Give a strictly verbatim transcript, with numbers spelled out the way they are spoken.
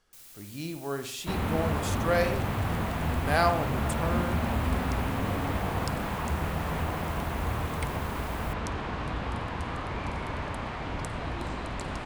For ye were as sheep going astray, but now in return